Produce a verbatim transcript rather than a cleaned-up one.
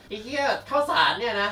ไอ้เหี้ยข้าวสารเนี่ยนะ